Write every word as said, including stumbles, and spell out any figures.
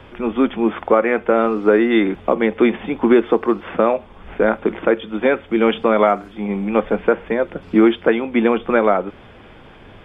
Nos últimos quarenta anos aí aumentou em cinco vezes sua produção, certo? Ele sai de duzentos milhões de toneladas em mil novecentos e sessenta e hoje está em um bilhão de toneladas.